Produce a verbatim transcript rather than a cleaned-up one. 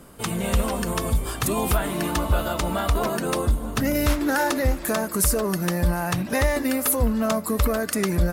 Mina neka kusovela, neni funo kukwatila.